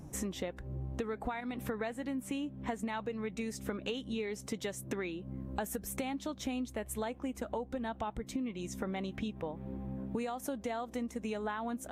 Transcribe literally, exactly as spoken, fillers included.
citizenship, the requirement for residency has now been reduced from eight years to just three, a substantial change that's likely to open up opportunities for many people. We also delved into the allowance